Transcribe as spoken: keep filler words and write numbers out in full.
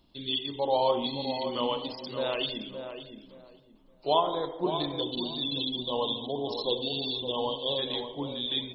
إني إبراهيم وإسماعيل وعلى كل النبيين والمرسلين وآل كل